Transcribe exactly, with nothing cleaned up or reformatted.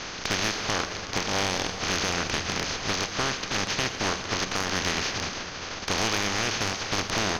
to his heart of all his energies. Is the first and chief work of the congregation, the holding of meetings for the poor,